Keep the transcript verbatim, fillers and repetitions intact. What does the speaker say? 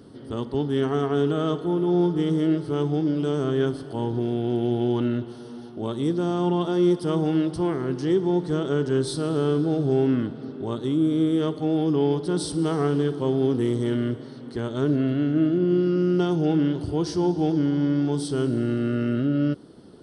فطبع على قلوبهم فهم لا يفقهون وإذا رأيتهم تعجبك أجسامهم وإن يقولوا تسمع لقولهم كأنهم خشب مسند